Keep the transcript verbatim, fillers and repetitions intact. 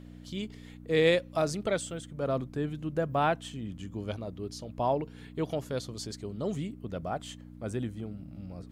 que é, as impressões que o Beraldo teve do debate de governador de São Paulo. Eu confesso a vocês que eu não vi o debate, mas ele viu um, uma,